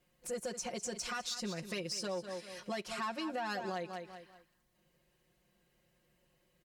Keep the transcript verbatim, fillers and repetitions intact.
it's it's, a, it's attached to my face. So like having that like